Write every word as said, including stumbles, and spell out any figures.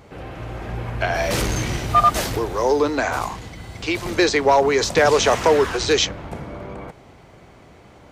Aye. We're rolling now. Keep them busy while we establish our forward position.